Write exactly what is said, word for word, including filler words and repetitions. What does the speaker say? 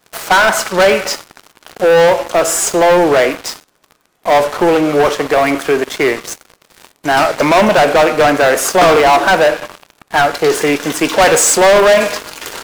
fast rate or a slow rate of cooling water going through the tubes. Now at the moment I've got it going very slowly. I'll have it out here so you can see quite a slow rate,